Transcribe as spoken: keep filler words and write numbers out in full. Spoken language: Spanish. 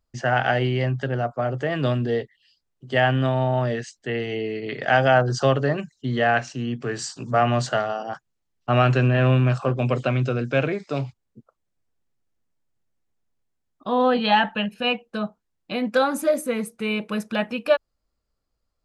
quizá ahí entre la parte en donde ya no este, haga desorden y ya así pues vamos a, a mantener un mejor comportamiento del perrito. Oh, ya, perfecto. Entonces, este, pues platica